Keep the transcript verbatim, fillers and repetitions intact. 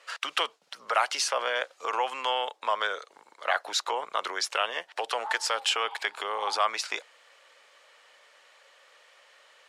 Tuto v Bratislave rovno máme Rakúsko na druhej strane. Potom, keď sa človek tak zamyslí,